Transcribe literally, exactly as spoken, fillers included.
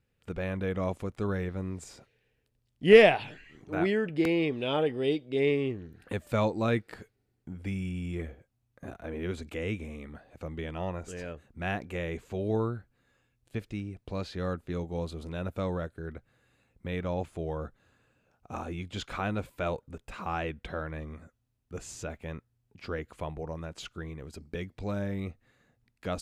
the Band-Aid off with the Ravens. Yeah. That, weird game. Not a great game. It felt like the, I mean, it was a Gay game, if I'm being honest. Yeah. Matt Gay, four fifty-plus yard field goals. It was an N F L record. Made all four. Uh, you just kind of felt the tide turning the second Drake fumbled on that screen. It was a big play. Gus